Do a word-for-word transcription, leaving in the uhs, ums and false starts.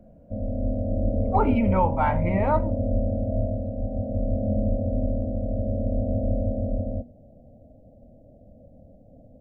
What do you know about him?